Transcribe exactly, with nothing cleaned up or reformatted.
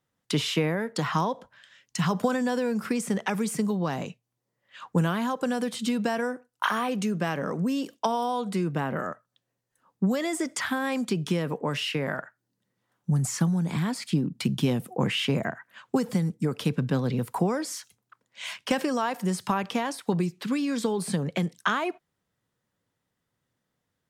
to share, to help, to help one another increase in every single way. When I help another to do better, I do better. We all do better. When is it time to give or share? When someone asks you to give or share, within your capability, of course. Kefi Life, this podcast, will be three years old soon, and I